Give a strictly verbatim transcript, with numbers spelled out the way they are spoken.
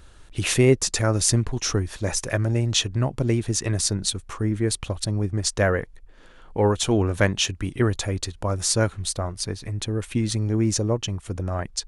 He feared to tell the simple truth lest Emmeline should not believe his innocence of previous plotting with Miss Derrick, or at all events should be irritated by the circumstances into refusing Louisa lodging for the night,